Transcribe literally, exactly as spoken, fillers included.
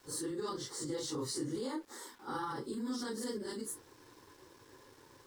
с ребеночка, сидящего в седле, им нужно обязательно добиться